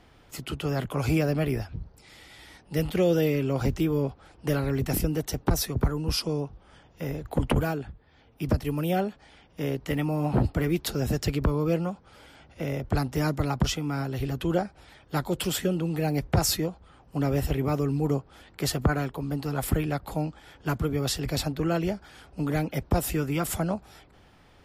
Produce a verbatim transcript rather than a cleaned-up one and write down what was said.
Instituto de Arqueología de Mérida. Dentro del objetivo de la rehabilitación de este espacio para un uso eh, cultural y patrimonial, eh, tenemos previsto desde este equipo de gobierno eh, plantear para la próxima legislatura la construcción de un gran espacio, una vez derribado el muro que separa el convento de las Freilas con la propia Basílica de Santa Eulalia, un gran espacio diáfano